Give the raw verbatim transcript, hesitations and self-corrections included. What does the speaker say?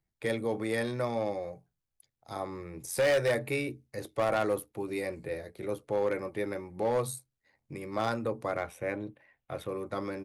que el gobierno am, cede aquí es para los pudientes. Aquí los pobres no tienen voz ni mando para hacer absolutamente